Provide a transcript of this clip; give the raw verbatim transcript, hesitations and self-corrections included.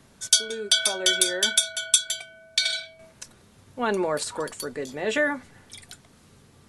blue color here. One more squirt for good measure.